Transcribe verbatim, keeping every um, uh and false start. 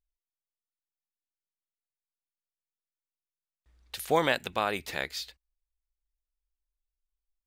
To format the body text,